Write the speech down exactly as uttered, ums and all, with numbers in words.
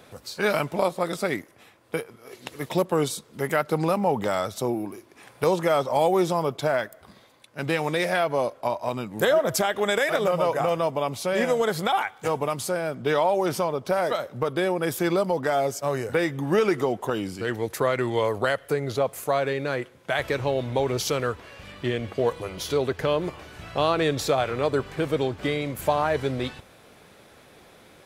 Yeah, and plus, like I say, the, the Clippers, they got them limo guys. So those guys always on attack. And then when they have a... a on a they on attack when it ain't a limo no, no, guy. No, no, but I'm saying... Even when it's not. No, but I'm saying they're always on attack. Right. But then when they see limo guys, oh, yeah. they really go crazy. They will try to uh, wrap things up Friday night back at home, Moda Center in Portland. Still to come on Inside, another pivotal game five in the